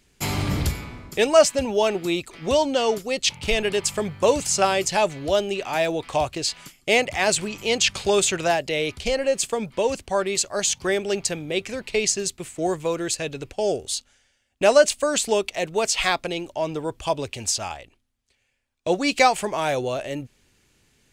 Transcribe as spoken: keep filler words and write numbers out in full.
In less than one week, we'll know which candidates from both sides have won the Iowa caucus, and as we inch closer to that day, candidates from both parties are scrambling to make their cases before voters head to the polls. Now let's first look at what's happening on the Republican side. A week out from Iowa, and